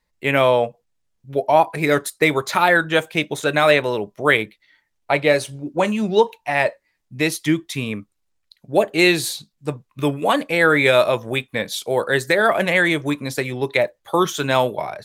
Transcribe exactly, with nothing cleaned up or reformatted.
you know, they retired Jeff Capel said. Now they have a little break. I guess when you look at this Duke team, what is the the one area of weakness, or is there an area of weakness that you look at personnel wise